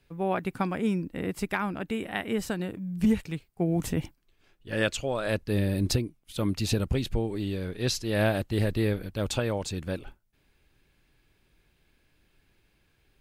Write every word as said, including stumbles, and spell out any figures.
hvor det kommer en øh, til gavn, og det er S'erne virkelig gode til. Ja, jeg tror, at øh, en ting, som de sætter pris på i øh, S, det er, at det her, det er, der er jo tre år til et valg.